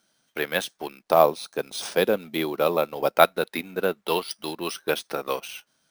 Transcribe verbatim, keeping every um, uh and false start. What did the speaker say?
primers puntals que ens feren viure la novetat de tindre dos duros gastadors.